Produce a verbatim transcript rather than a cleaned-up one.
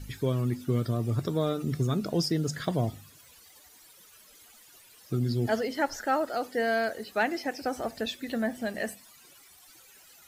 ich vorher noch nichts gehört habe. Hat aber ein interessant aussehendes Cover. Irgendwie so. Also ich habe Scout auf der, ich meine, ich hatte das auf der Spielemesse in Essen